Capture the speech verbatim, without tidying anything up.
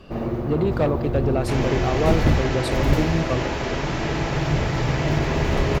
Jadi kalau kita jelasin dari awal sampai udah sounding, kalau